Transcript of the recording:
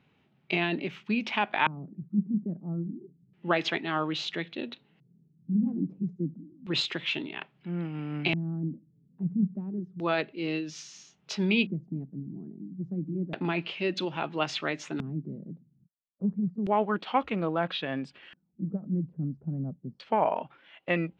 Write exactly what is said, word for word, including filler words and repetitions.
And if we tap out, if we think that our rights right now are restricted, we haven't tasted restriction yet. Mm. And I think that is what is, to me, gets me up in the morning. This idea that my kids will have less rights than I did. Okay, so while we're talking elections, we've got midterms coming up this fall. And